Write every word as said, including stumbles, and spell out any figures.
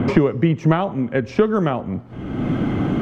at Beech Mountain, at Sugar Mountain.